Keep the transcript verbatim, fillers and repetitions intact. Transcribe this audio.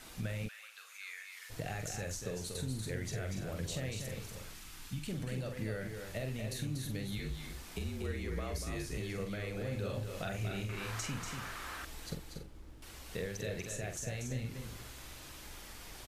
main window here to access those tools every time you want to change them. You can bring up your editing tools menu anywhere your mouse is in your main window by hitting T. So, so there's that exact same menu.